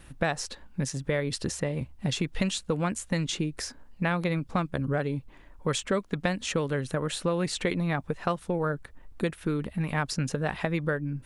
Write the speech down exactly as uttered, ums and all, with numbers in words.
best, Missus Bear used to say, as she pinched the once thin cheeks, now getting plump and ruddy, or stroked the bent shoulders that were slowly straightening up with healthful work, good food, and the absence of that heavy burden